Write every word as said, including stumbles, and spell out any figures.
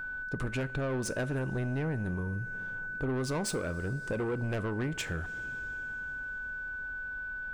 The projectile was evidently nearing the moon, but it was also evident that it would never reach her.